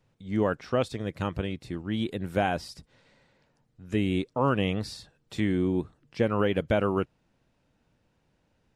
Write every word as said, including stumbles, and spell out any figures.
you are trusting the company to reinvest the earnings to generate a better return